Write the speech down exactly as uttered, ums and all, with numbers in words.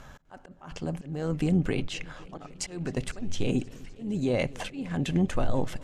at the Battle of the Milvian Bridge on October the twenty-eighth in the year three hundred twelve